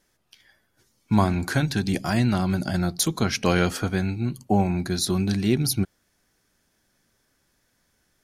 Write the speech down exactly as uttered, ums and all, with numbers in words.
Man könnte die Einnahmen einer Zuckersteuer verwenden, um gesunde Lebensmittel